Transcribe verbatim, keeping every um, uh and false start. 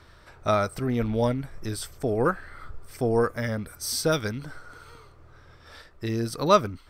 Uh, three and one is four. four and seven is eleven.